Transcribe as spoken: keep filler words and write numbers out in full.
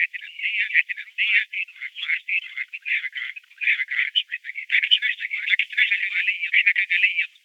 احنا كجاليه